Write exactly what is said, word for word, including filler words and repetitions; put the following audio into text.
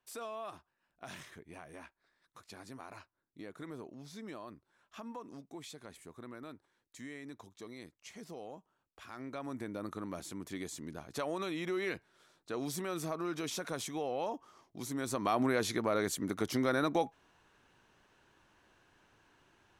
써. 아이고, 야, 야, 걱정하지 마라. 예, 그러면서 웃으면 한번 웃고 시작하십시오. 그러면은 뒤에 있는 걱정이 최소 반감은 된다는 그런 말씀을 드리겠습니다. 자, 오늘 일요일, 자, 웃으면서 하루를 저 시작하시고 웃으면서 마무리하시길 바라겠습니다. 그 중간에는 꼭